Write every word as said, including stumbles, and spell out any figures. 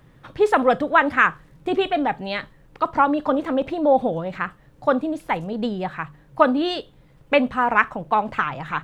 พี่สำรวจทุกวันค่ะที่พี่เป็นแบบเนี้ยก็เพราะมีคนที่ทำให้พี่โมโหไงคะคนที่นิสัยไม่ดีอะค่ะคนที่เป็นภาระของกองถ่ายอะค่ะ